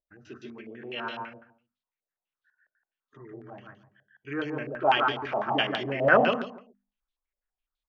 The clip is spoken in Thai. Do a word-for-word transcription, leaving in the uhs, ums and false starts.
หนังสือพิมพ์วันนี้ยังรู้ไหมเรื่องนั้นกลายเป็นข่าวใหญ่แล้ว